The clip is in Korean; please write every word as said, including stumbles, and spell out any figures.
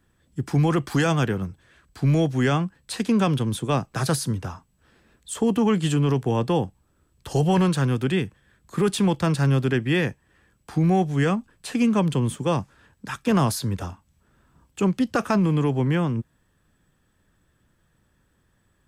이 부모를 부양하려는 부모 부양 책임감 점수가 낮았습니다. 소득을 기준으로 보아도 더 버는 자녀들이 그렇지 못한 자녀들에 비해 부모 부양 책임감 점수가 낮게 나왔습니다. 좀 삐딱한 눈으로 보면